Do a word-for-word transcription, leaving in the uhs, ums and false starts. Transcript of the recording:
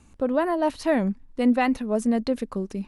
But when I left home, the inventor was in a difficulty.